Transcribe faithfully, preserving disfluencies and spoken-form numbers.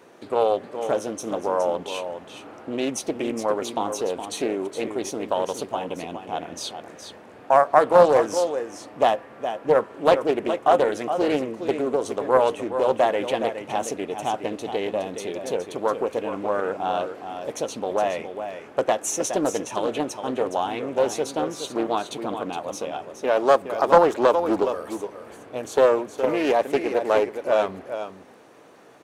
presence in the world needs to be more responsive to increasingly volatile supply and demand patterns. Our, our goal is that there are likely to be others, including the Googles of the world, who build that agentic capacity to tap into data and to, to, to work with it in a more uh, accessible way. But that system of intelligence underlying those systems, we want to come from Atlas A I. Yeah, I love, I've always loved Google Earth. And so, to me, I think of it like, um,